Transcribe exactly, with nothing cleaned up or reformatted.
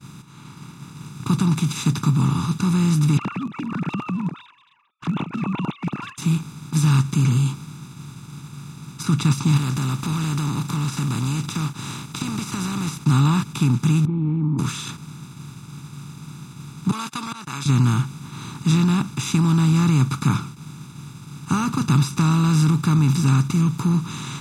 Potom, keď všetko bolo hotové, zdvihli v zátilí. Súčasne hľadala pohľadom okolo seba niečo, čím by sa zamestnala, kým príde jej muž. Bola to mladá žena, žena Šimona Jariabka. A ako tam stála s rukami v zátilku,